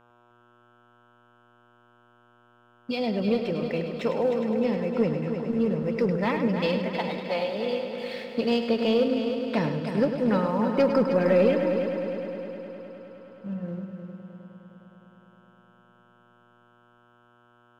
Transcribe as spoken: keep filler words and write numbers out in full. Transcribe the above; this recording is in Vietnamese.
Nghĩa là giống như, kiểu, cái chỗ như là cái quyển cũng như là cái thùng rác mình ném tất cả những cái những cái cái cái cảm xúc nó tiêu cực vào đấy, đúng không? Ừm.